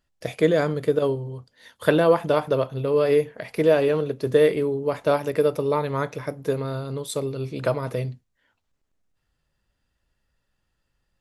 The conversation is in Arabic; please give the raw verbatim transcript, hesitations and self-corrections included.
تحكي لي يا عم كده و... وخليها واحدة واحدة بقى، اللي هو ايه، احكي لي ايام الابتدائي، وواحدة واحدة كده طلعني معاك لحد ما نوصل للجامعة تاني.